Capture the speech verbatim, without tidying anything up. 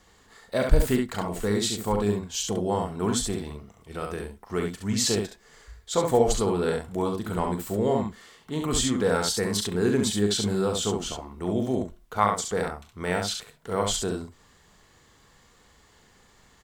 er perfekt camouflage for den store nulstilling, eller The Great Reset, som foreslået af World Economic Forum, inklusiv deres danske medlemsvirksomheder såsom Novo, Carlsberg, Mærsk, Ørsted.